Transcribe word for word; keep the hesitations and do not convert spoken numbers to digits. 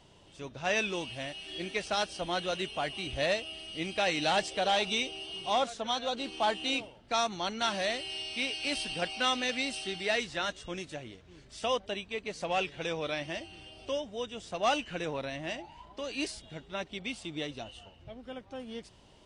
जो घायल लोग हैं इनके साथ समाजवादी पार्टी है, इनका इलाज कराएगी और समाजवादी पार्टी का मानना है कि इस घटना में भी सीबीआई जांच होनी चाहिए। सौ तरीके के सवाल खड़े हो रहे हैं, तो वो जो सवाल खड़े हो रहे हैं तो इस घटना की भी सीबीआई जांच हो। आपको क्या लगता है ये